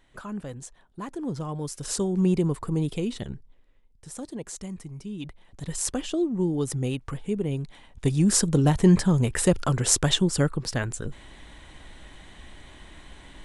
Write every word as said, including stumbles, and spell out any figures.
convents, Latin was almost the sole medium of communication, to such an extent indeed that a special rule was made prohibiting the use of the Latin tongue except under special circumstances.